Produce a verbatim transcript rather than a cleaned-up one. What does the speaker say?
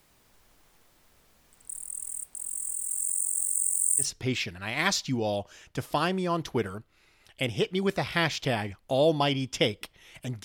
Participation. And I asked you all to find me on Twitter and hit me with the hashtag Almighty Take and